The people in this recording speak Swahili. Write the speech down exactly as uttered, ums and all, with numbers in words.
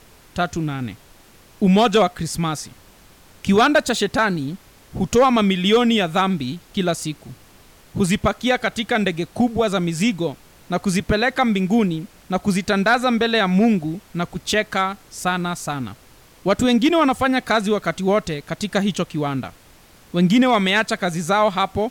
tatu nane. Umoja wa Krismasi. Kiwanda cha shetani hutoa mamilioni ya dhambi kila siku. Huzipakia katika ndege kubwa za mizigo na kuzipeleka mbinguni na kuzitandaza mbele ya Mungu na kucheka sana sana. Watu wengine wanafanya kazi wakati wote katika hicho kiwanda. Wengine wameacha kazi zao hapo